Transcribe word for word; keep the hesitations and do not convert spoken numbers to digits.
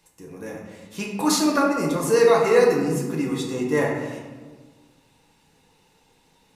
っていうので、引っ越しのために女性が部屋で荷造りをしていて、